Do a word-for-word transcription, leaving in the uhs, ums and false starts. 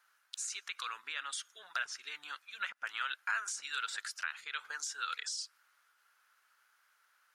Siete colombianos, un brasileño y un español han sido los extranjeros vencedores.